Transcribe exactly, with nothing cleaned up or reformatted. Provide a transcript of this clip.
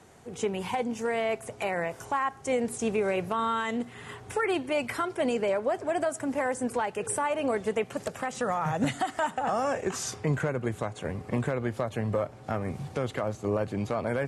Jimi Hendrix, Eric Clapton, Stevie Ray Vaughan. Pretty big company there. What, what are those comparisons like? Exciting, or do they put the pressure on? uh, it's incredibly flattering. Incredibly flattering, but, I mean, those guys are the legends, aren't they? They